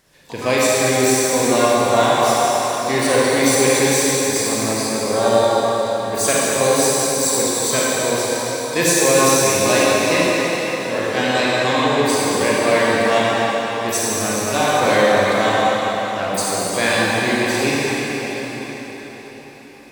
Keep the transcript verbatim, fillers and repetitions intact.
Device twos will allow the box. Here's our three switches. This one has the all receptacles, switch receptacles. This was the light kit, or kind of like combos, the red wire on top. This one has the black wire on top. That was for the fan previously.